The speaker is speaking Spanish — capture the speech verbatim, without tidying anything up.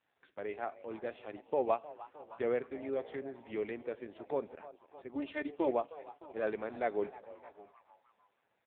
expareja Olga Sharipova, de haber tenido acciones violentas en su contra. Según Sharipova, el alemán la, gol